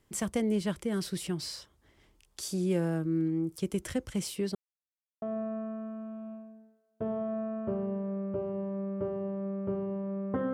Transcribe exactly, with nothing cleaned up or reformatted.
une certaine légèreté et insouciance qui, euh, qui était très précieuse.